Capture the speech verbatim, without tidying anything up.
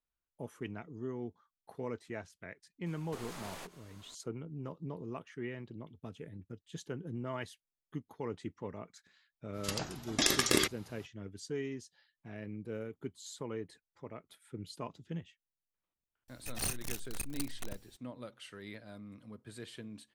offering that real quality aspect in the moderate market range. So not not, not the luxury end and not the budget end, but just a, a nice, good quality product uh, with good representation overseas and uh, good solid product from start to finish. That sounds really good. So it's niche led, it's not luxury, um, and we're positioned